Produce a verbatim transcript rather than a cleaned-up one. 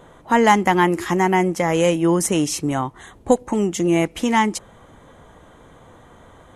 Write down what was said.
환난당한 가난한 자의 요새이시며 폭풍 중에 피난